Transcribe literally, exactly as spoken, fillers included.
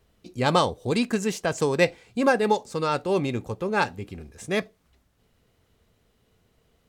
山を掘り崩したそうで、今でもその跡を見ることができるんですね。